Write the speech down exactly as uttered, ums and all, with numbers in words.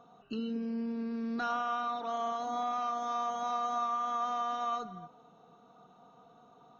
إنا راد